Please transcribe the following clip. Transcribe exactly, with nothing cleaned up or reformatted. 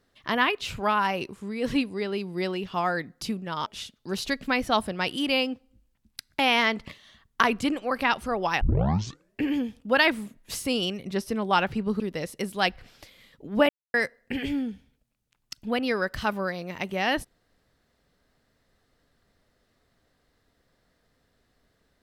And I try really, really, really hard to not sh- restrict myself in my eating. And I didn't work out for a while. What I've seen just in a lot of people who do this is like when you're, when you're recovering, I guess,